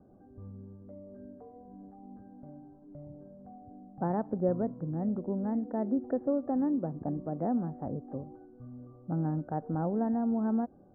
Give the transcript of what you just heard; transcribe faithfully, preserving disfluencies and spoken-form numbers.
Para pejabat dengan dukungan Kadhi Kesultanan Banten pada masa itu mengangkat Maulana Muhammad